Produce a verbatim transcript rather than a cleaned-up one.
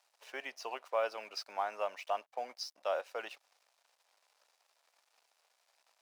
für die Zurückweisung des gemeinsamen Standpunkts, da er völlig